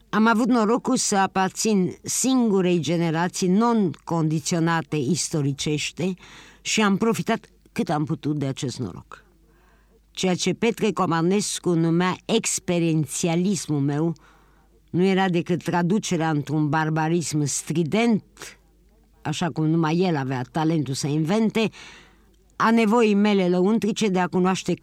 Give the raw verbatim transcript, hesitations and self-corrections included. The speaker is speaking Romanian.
Am avut norocul să aparțin singurei generații non-condiționate istoricește și am profitat cât am putut de acest noroc. Ceea ce Petre Comanescu numea experiențialismul meu nu era decât traducerea într-un barbarism strident, așa cum numai el avea talentul să invente, a nevoii mele lăuntrice de a cunoaște